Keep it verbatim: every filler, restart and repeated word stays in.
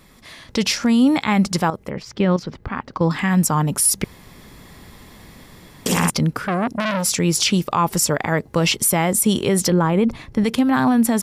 to train and develop their skills with practical hands-on experience. Captain Crew Ministries Chief Officer Eric Bush says he is delighted that the Cayman Islands has